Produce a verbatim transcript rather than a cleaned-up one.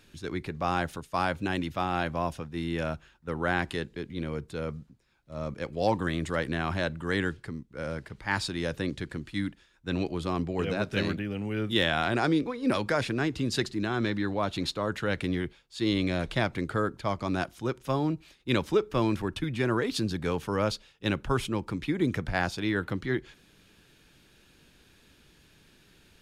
that we could buy for five ninety-five off of the uh, the rack at, at you know at uh, uh, at Walgreens right now had greater com- uh, capacity, I think, to compute than what was on board yeah, that what thing. They were dealing with. Yeah, and I mean, well, you know, gosh, in nineteen sixty-nine, maybe you're watching Star Trek and you're seeing uh, Captain Kirk talk on that flip phone. You know, flip phones were two generations ago for us in a personal computing capacity or computer.